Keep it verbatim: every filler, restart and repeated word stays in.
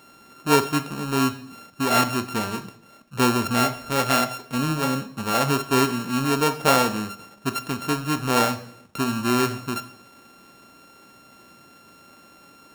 were frequently the adversary, there was not perhaps any one of all his great and amiable qualities which contributed more to endear his